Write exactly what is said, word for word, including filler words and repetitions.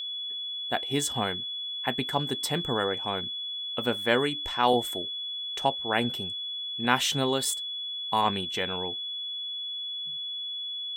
that his home had become the temporary home of a very powerful, top-ranking nationalist army general.